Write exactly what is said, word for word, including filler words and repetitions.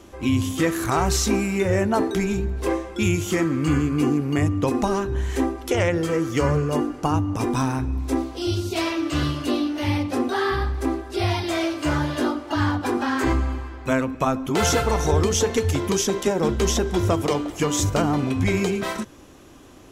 Είχε χάσει ένα πι, είχε μείνει με το πα και έλεγε όλο πα πα πα. Είχε μείνει με το πα και έλεγε όλο πα πα πα. Περπατούσε, προχωρούσε και κοιτούσε και ρωτούσε που θα βρω, ποιος θα μου πει.